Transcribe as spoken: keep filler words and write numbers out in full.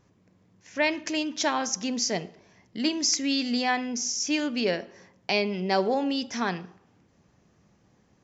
Franklin Charles Gimson, Lim Swee Lian Sylvia and Naomi Tan